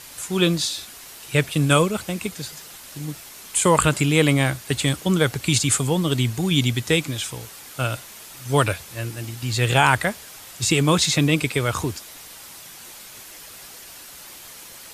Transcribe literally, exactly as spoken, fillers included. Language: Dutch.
Gevoelens, die heb je nodig, denk ik. Dus je moet zorgen dat die leerlingen, dat je onderwerpen kiest die verwonderen, die boeien, die betekenisvol uh, worden. En, en die, die ze raken. Dus die emoties zijn denk ik heel erg goed.